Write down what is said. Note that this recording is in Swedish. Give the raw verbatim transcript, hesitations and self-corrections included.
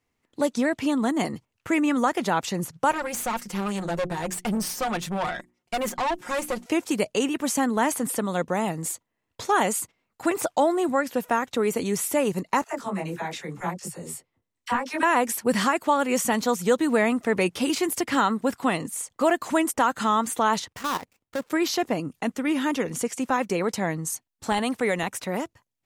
Like European linen, premium luggage options, buttery soft Italian leather bags, and so much more. And is all priced at fifty to eighty percent less than similar brands. Plus, Quince only works with factories that use safe and ethical manufacturing practices. Pack your bags with high-quality essentials you'll be wearing for vacations to come with Quince. Go to quince.com slash pack for free shipping and three sixty-five day returns. Planning for your next trip?